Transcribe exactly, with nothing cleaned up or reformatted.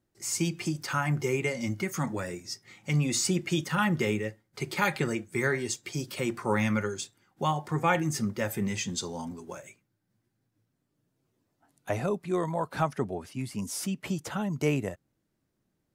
C P time data in different ways and use C P time data to calculate various P K parameters while providing some definitions along the way. I hope you are more comfortable with using C P time data